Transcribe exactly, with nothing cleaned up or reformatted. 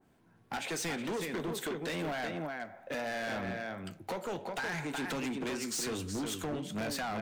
Acho que assim, Acho duas assim, perguntas duas que eu tenho, que eu tenho é, é, é qual que é o qual target, então, de empresas que vocês buscam, buscam né? Assim, ah,